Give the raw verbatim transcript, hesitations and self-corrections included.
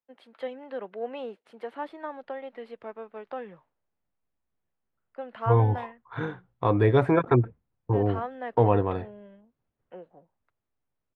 진짜 힘들어. 몸이 진짜 사시나무 떨리듯이 발발발 떨려. 그럼 어, 다음날, 응. 아, 내가 생각한, 근데 어, 다음날 어, 말해, 말해. 그렇고, 오고.